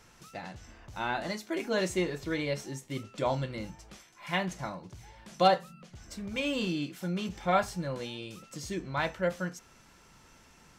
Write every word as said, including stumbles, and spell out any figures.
bad. Uh, and it's pretty clear to see that the three D S is the dominant handheld. But to me, for me personally, to suit my preference,